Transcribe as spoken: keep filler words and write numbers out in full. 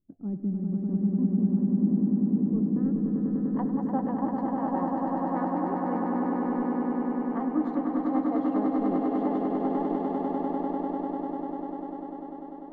از مسافت انگشت کوچکش را